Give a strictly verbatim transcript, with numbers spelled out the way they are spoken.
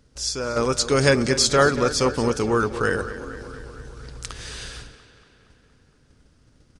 Let's, uh, let's go ahead and get started. Let's open with a word of prayer.